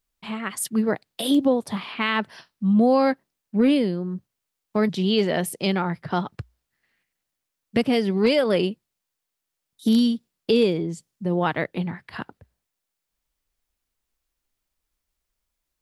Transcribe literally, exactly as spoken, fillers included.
past, we were able to have more room for Jesus in our cup. Because really, he is the water in our cup.